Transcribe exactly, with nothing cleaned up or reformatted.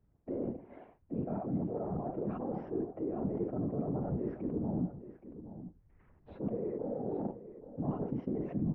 で、にがつのドラマでハウスっていうアメリカのドラマなんですけども、それを、まあ、はちシーズン